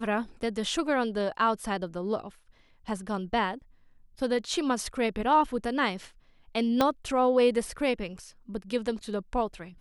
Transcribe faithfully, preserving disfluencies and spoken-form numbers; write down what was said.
that the sugar on the outside of the loaf has gone bad, so that she must scrape it off with a knife, and not throw away the scrapings, but give them to the poultry.